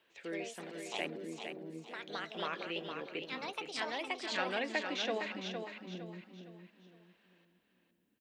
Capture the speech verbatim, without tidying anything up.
through some of the statements, marketing, marketing, marketing. I'm not exactly sure. I'm not exactly sure.